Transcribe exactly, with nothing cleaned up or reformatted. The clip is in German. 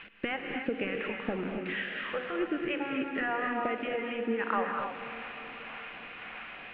werden zur Geltung kommen. Und so ist es eben ähm, bei dir im Leben ja auch.